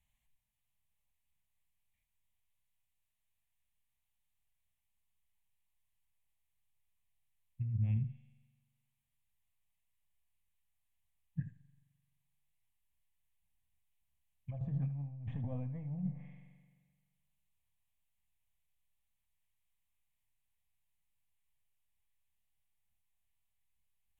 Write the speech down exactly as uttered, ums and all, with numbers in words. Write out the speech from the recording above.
Uhum. Mas você já não chegou a ler nenhum?